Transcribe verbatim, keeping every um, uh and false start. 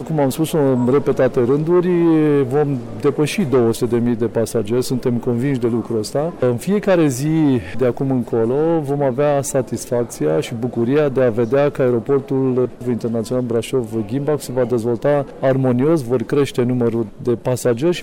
Cum am spus în repetate rânduri, vom depăși două sute de mii de pasageri, suntem convinși de lucrul ăsta. În fiecare zi de acum încolo vom avea satisfacția și bucuria de a vedea că aeroportul internațional Brașov-Ghimbach se va dezvolta armonios, vor crește numărul de pasageri.